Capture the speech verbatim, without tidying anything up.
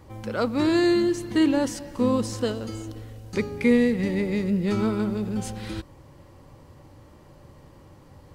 través de las cosas pequeñas.